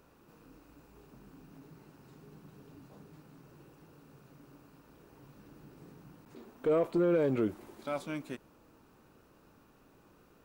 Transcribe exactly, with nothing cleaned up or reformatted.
Good afternoon, Andrew. Good afternoon, Keith.